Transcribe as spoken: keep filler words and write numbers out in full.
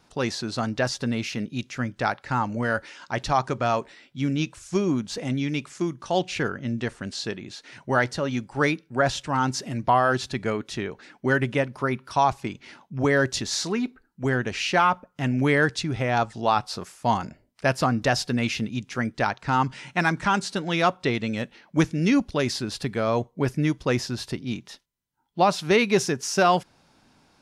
places on destination eat drink dot com where I talk about unique foods and unique food culture in different cities, where I tell you great restaurants and bars to go to, where to get great coffee, where to sleep, where to shop, and where to have lots of fun. That's on destination eat drink dot com, and I'm constantly updating it with new places to go, with new places to eat. Las Vegas itself,